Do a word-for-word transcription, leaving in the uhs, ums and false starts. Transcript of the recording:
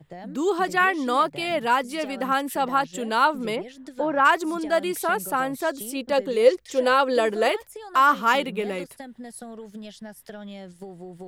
दू हजार नौ के राज्य विधानसभा चुनाव मे ओ राजमुंदरी सँ सांसद सीटक लेल चुनाव लड़लथि आ हारि गेलथि।